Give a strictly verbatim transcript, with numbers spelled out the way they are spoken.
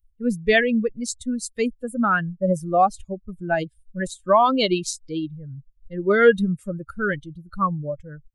He was bearing witness to his faith as a man that has lost hope of life, when a strong eddy stayed him and whirled him from the current into the calm water.